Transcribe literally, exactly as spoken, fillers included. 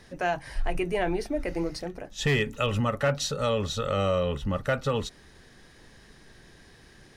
aquest dinamisme que ha tingut sempre. Sí, els mercats els, els mercats els